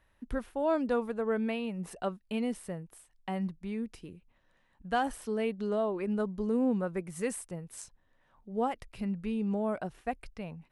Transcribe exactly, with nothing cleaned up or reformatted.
performed over the remains of innocence and beauty, thus laid low in the bloom of existence, what can be more affecting?